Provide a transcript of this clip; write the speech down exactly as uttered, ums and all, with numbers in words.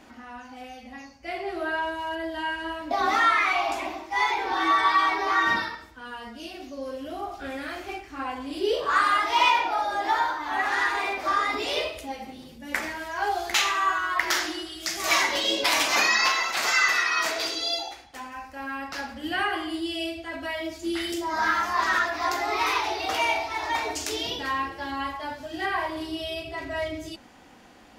है ढक्कन वाला, है ढक्कन वाला। आगे बोलो अना है खाली, आगे बोलो अना है खाली। सभी बजाओ ताली, सभी बजाओ ताली। काका तबला लिए तबलची, काका तबला लिए तबलची, काका तबला लिए तबलची।